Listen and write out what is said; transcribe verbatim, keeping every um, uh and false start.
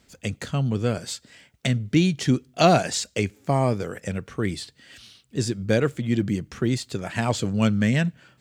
and come with us and be to us a father and a priest. Is it better for you to be a priest to the house of one man